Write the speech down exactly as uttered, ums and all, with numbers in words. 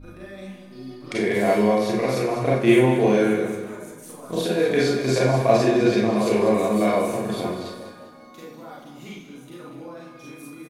Que algo siempre va a ser más atractivo, poder, no sé, que, que sea más fácil decir más seguro hablando a otras personas.